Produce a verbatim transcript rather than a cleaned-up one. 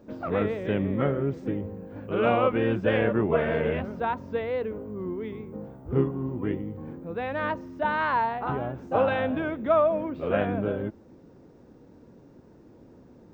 Mercy, mercy, love is everywhere. Yes, I said ooh-wee, ooh-wee. Then I sighed, I sighed. Land of Goshen. Land of